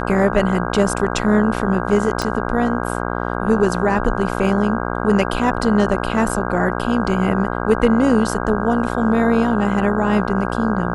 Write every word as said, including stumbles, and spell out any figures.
Garabin had just returned from a visit to the prince, who was rapidly failing, when the captain of the castle guard came to him with the news that the wonderful Mariana had arrived in the kingdom.